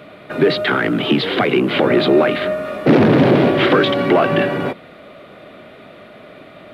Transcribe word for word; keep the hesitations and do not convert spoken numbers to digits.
This time, he's fighting for his life. First blood.